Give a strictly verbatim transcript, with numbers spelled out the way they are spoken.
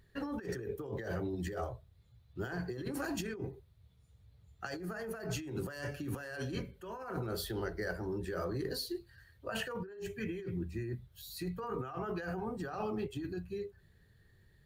Ele não decretou guerra mundial, né? Ele invadiu. Aí vai invadindo, vai aqui, vai ali, torna-se uma guerra mundial. E esse, eu acho que é o grande perigo, de se tornar uma guerra mundial à medida que